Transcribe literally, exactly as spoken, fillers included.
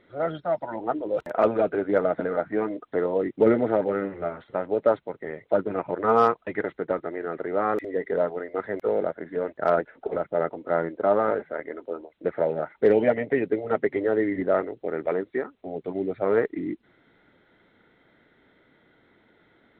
Ahora se estaba prolongando. Ha durado tres días la celebración, pero hoy volvemos a poner las, las botas porque falta una jornada, hay que respetar también al rival y hay que dar buena imagen. Toda la afición ha hecho colas para comprar entradas, o sea que no podemos defraudar. Pero obviamente yo tengo una pequeña debilidad, ¿no?, por el Valencia, como todo el mundo sabe, y